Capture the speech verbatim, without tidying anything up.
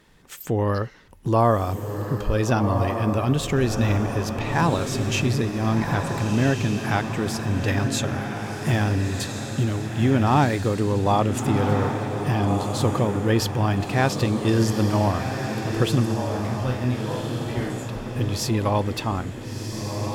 for Lara, who plays Emily, and the understory's name is Palace, and she's a young African-American actress and dancer. And, you know, you and I go to a lot of theater, and so-called race-blind casting is the norm. A person of color can play any role, period. And you see it all the time.